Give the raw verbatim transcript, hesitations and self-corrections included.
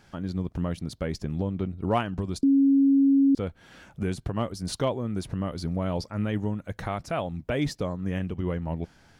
And there's another promotion that's based in London. The Wright brothers. There's promoters in Scotland, there's promoters in Wales, and they run a cartel based on the N W A model.